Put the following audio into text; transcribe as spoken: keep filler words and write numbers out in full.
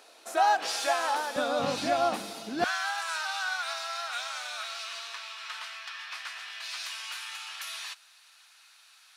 Sunshine of your love.